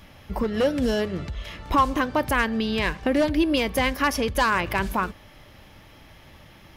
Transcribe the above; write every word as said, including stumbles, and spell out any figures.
คุณเรื่องเงินพร้อมทั้งประจานเมียเรื่องที่เมียแจ้งค่าใช้จ่ายการฝาก